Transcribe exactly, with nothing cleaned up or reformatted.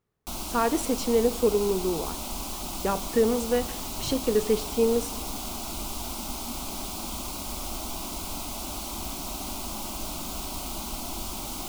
Sadece seçimlerin sorumluluğu var. Yaptığınız ve bir şekilde seçtiğiniz